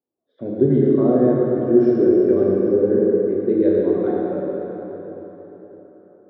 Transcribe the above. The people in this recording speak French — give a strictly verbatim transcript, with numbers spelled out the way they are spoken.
Son demi-frère, Joshua Kieran Powell, est également acteur.